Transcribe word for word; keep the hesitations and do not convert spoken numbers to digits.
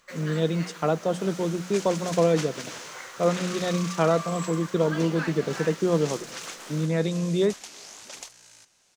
Engineering ছাড়া তো আসলে প্রযুক্তিকে কল্পনা করাই যাবে না। কারণ ইঞ্জিনিয়ারিং ছাড়া তোমার প্রযুক্তির অগ্রগতি যেটা সেটা কিভাবে হবে? ইঞ্জিনিয়ারিং দিয়ে